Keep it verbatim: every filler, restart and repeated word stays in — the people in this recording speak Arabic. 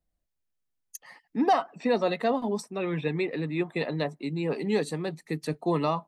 ما في نظرك ما هو السيناريو الجميل الذي يمكن أن نعت أن ي أن يُعتمد كتكون